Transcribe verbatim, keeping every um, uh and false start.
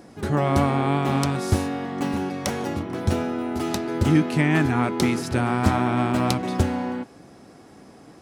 cross. You cannot be stopped.